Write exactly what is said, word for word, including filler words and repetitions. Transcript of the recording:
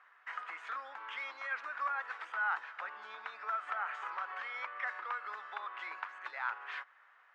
Здесь руки нежно гладят пса, подними глаза, смотри, какой глубокий взгляд.